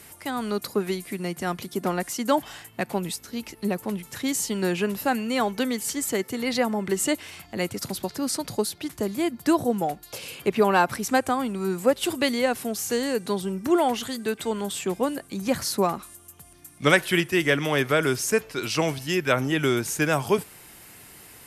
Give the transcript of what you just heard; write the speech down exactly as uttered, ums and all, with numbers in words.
Aucun autre véhicule n'a été impliqué dans l'accident. La conductrice, la conductrice, une jeune femme née en deux mille six, a été légèrement blessée. Elle a été transportée au centre hospitalier de Romans. Et puis on l'a appris ce matin, une voiture bélier a foncé dans une boulangerie de Tournon-sur-Rhône hier soir. Dans l'actualité également, Eva, le sept janvier dernier, le Sénat refuse